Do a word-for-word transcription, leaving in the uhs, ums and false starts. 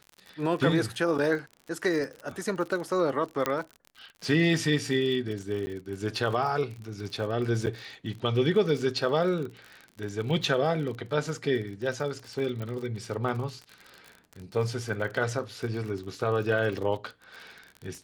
Nunca había escuchado de él. Es que a ti siempre te ha gustado el rap, ¿verdad? Sí, sí, sí, desde, desde chaval, desde chaval, desde, y cuando digo desde chaval, desde muy chaval, lo que pasa es que ya sabes que soy el menor de mis hermanos, entonces en la casa, pues a ellos les gustaba ya el rock,